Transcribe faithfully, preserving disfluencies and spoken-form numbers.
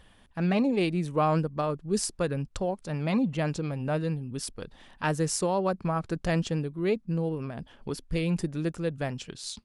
And many ladies round about whispered and talked, and many gentlemen nodded and whispered, as they saw what marked attention the great nobleman was paying to the little adventuress.